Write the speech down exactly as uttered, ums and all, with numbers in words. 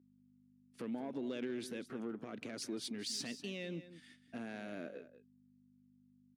From all the letters that Perverted Podcast listeners sent in, uh,